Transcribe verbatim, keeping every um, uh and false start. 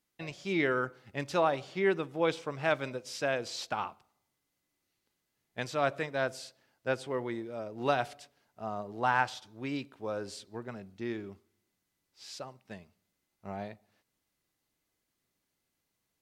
here until I hear the voice from heaven that says stop. And so I think that's that's where we uh, left uh, last week, was we're going to do something, all right?